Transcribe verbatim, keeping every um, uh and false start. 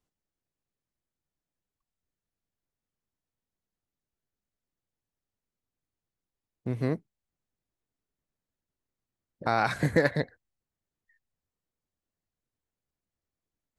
Ujú. Ah,